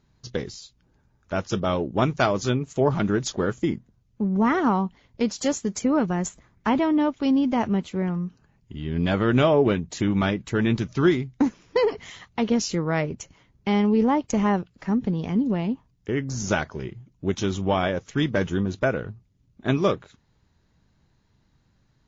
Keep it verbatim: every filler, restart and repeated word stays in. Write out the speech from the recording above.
space. That's about one thousand four hundred square feet. Wow, it's just the two of us. I don't know if we need that much room. You never know when two might turn into three. I guess you're right. And we like to have company anyway. Exactly, which is why a three-bedroom is better. And look.